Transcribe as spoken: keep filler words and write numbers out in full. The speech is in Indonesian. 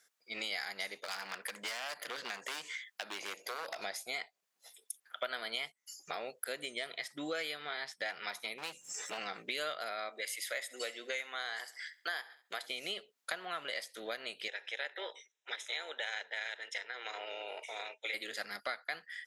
ini ya nyari pengalaman kerja, terus nanti habis itu masnya apa namanya mau ke jenjang S dua ya Mas, dan Masnya ini mau ngambil uh, beasiswa S dua juga ya Mas. Nah Masnya ini kan mau ngambil S dua nih, kira-kira tuh Masnya udah ada rencana mau uh, kuliah jurusan apa? Kan